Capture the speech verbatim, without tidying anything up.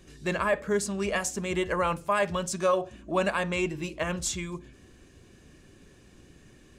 than I personally estimated around five months ago when I made the M two